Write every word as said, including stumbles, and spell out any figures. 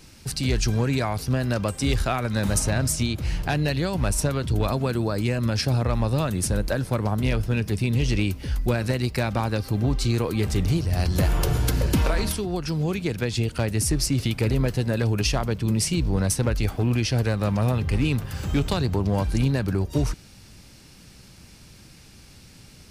مفتي الجمهورية عثمان بطيخ أعلن مساء أمس أن اليوم السبت هو أول أيام شهر رمضان سنة ألف وأربعمائة وثمانية وثلاثين هجري، وذلك بعد ثبوت رؤية الهلال. رئيس الجمهورية الباجي قائد السبسي في كلمة له للشعب التونسي بمناسبة حلول شهر رمضان الكريم يطالب المواطنين بالوقوف